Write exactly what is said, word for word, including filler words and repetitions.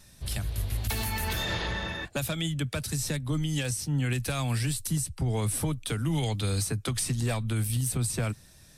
La famille de Patricia Gomi assigne l'État en justice pour faute lourde. Cette auxiliaire de vie sociale